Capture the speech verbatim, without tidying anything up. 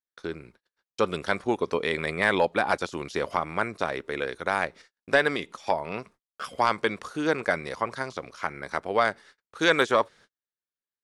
ขึ้นจนถึงขั้นพูดกับตัวเองในแง่ลบและอาจจะสูญเสียความมั่นใจไปเลยก็ได้ไดนามิกของความเป็นเพื่อนกันเนี่ยค่อนข้างสำคัญนะครับเพราะว่าเพื่อนโดยเฉพาะ